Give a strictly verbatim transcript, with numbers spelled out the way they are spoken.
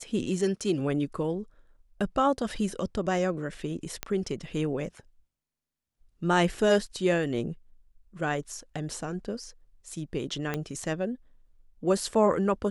He isn't in when you call, a part of his autobiography is printed herewith. My first yearning, writes M. Santos, see page ninety-seven, was for an opportunity